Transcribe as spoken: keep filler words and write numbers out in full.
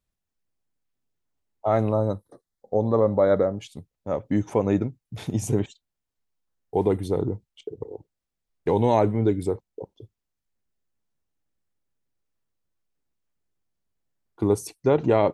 Aynen aynen. Onu da ben bayağı beğenmiştim. Ya, büyük fanıydım. İzlemiştim. O da güzeldi. Şey, ya onun albümü de güzel yaptı. Klasikler ya,